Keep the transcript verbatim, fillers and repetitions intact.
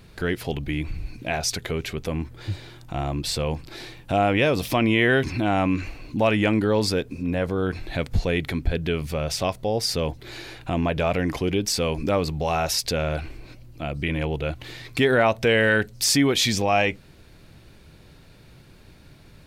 grateful to be asked to coach with them. Um, so, uh, yeah, it was a fun year. Um, a lot of young girls that never have played competitive uh, softball, so um, my daughter included. So that was a blast, uh, uh, being able to get her out there, see what she's like,